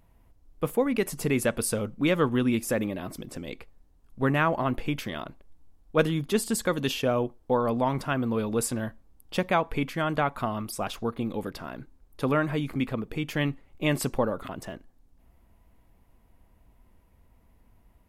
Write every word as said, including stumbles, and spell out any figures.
Before we get to today's episode, we have a really exciting announcement to make. We're now on Patreon. Whether you've just discovered the show or are a longtime and loyal listener, check out patreon.com slash working overtime to learn how you can become a patron and support our content.